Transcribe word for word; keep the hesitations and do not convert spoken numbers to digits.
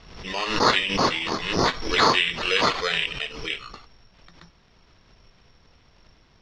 Monsoon seasons receive less rain and wind.